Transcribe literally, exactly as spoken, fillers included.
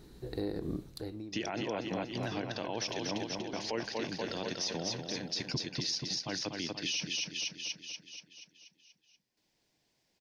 Die Anordnung innerhalb der Ausstellung erfolgte in der Tradition der Enzyklopädisten alphabetisch.